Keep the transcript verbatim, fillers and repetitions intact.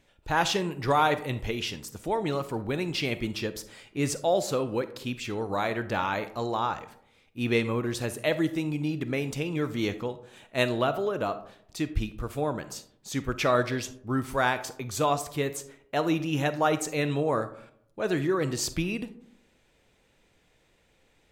Passion, drive, and patience. The formula for winning championships is also what keeps your ride or die alive. eBay Motors has everything you need to maintain your vehicle and level it up to peak performance. Superchargers, roof racks, exhaust kits, L E D headlights, and more. Whether you're into speed